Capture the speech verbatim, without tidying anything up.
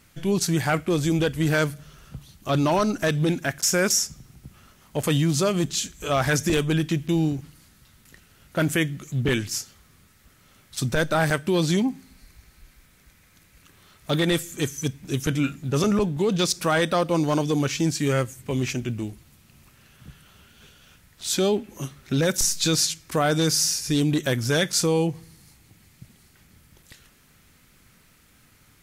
tools, we have to assume that we have a non-admin access of a user which uh, has the ability to config builds. So that I have to assume. Again, if, if, it, if it doesn't look good, just try it out on one of the machines you have permission to do. So let's just try this C M D exec. So